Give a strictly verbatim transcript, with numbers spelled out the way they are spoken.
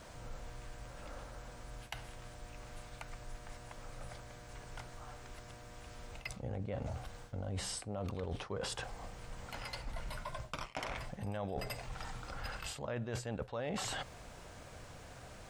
And again, a nice snug little twist. And now we'll slide this into place.